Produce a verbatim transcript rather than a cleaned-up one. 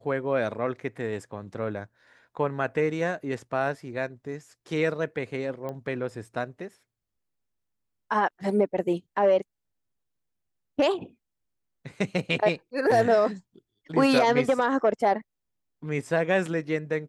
juego de rol que te descontrola. Con materia y espadas gigantes, ¿qué R P G rompe los estantes? Ah, me perdí. A ver, ¿qué? A ver, no, no. Uy, Listo, ya me, ya me mis, vas a corchar. mi saga es leyenda en